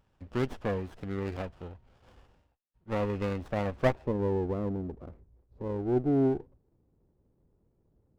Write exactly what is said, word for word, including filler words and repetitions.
bridge pose can be really helpful, rather than spinal flexion where we're rounding the back. So we'll do